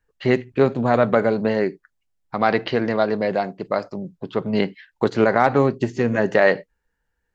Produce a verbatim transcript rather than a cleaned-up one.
खेत क्यों तुम्हारा बगल में है, हमारे खेलने वाले मैदान के पास, तुम कुछ अपनी कुछ लगा दो जिससे न जाए।